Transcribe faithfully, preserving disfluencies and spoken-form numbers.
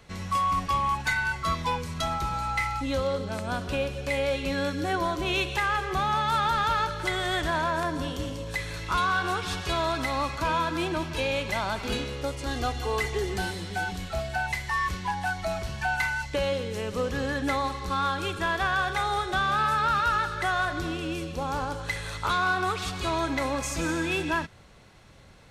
夜が明けて夢を見た枕にあの人の髪の毛が一つ残る。テーブルの灰皿の中にはあの人の吸い殻